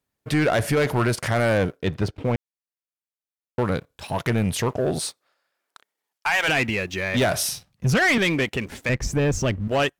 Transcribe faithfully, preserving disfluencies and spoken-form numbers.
dude, I feel like we're just kind of at this point sort of talking in circles. I have an idea, Jay. Yes. Is there anything that can fix this? Like, what